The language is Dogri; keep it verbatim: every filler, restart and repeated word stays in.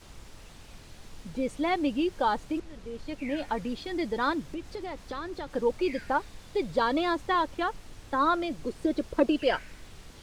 जिसलै मिगी कास्टिंग निर्देशक ने आडीशन दे दरान बिच्च गै चानचक्क रोकी दित्ता ते जाने आस्तै आखेआ तां में गुस्से च फटी पेआ।